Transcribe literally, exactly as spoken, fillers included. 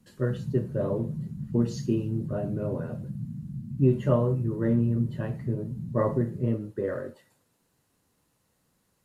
First developed for skiing by Moab, Utah uranium tycoon Robert M. Barrett.